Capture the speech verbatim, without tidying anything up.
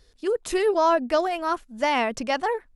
You two are going off there together?